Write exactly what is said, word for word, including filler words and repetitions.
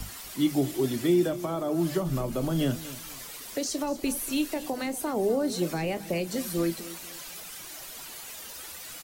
Igor Oliveira para o Jornal da Manhã. O Festival Psica começa hoje e vai até dezoito.